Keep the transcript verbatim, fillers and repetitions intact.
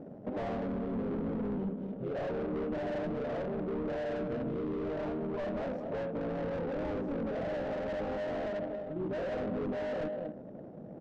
بأرضنا بأرضنا جميعا وما استطاعوا سبا بلادنا